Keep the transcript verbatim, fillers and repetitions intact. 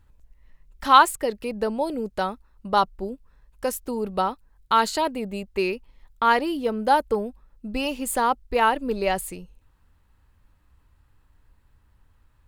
ਖ਼ਾਸ ਕਰਕੇ ਦੱਮੋਂ ਨੂੰ ਤਾਂ ਬਾਪੂ, ਕਸਤੂਰਬਾ, ਆਸ਼ਾ ਦੀਦੀ ਤੇ ਆਰੀ ਯਮਦਾ ਤੋਂ ਬੇਹਿਸਾਬ ਪਿਆਰ ਮਿਲਿਆ ਸੀ.